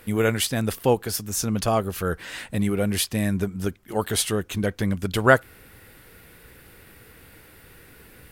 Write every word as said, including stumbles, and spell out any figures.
You would understand the focus of the cinematographer, and you would understand the, the orchestra conducting of the director.